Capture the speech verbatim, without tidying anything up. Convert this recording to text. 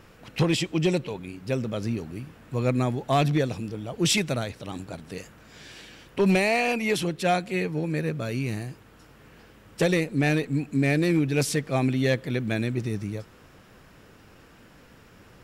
थोड़ी सी उजलत हो गई, जल्दबाजी हो गई, वगरना वो आज भी अल्हम्दुलिल्लाह उसी तरह एहतराम करते हैं। तो मैं ये सोचा कि वो मेरे भाई हैं, चले मैंने मैंने भी उजलत से काम लिया, क्लिप मैंने भी दे दिया।